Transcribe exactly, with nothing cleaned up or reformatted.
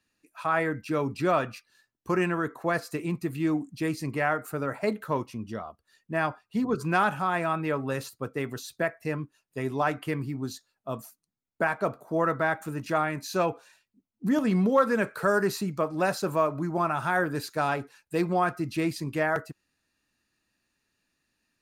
hired Joe Judge, put in a request to interview Jason Garrett for their head coaching job. Now, he was not high on their list, but they respect him. They like him. He was a backup quarterback for the Giants. So really more than a courtesy, but less of a, we want to hire this guy. They wanted Jason Garrett to